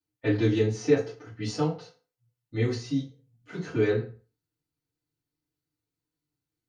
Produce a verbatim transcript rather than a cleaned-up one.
Elles deviennent certes plus puissantes, mais aussi plus cruelles.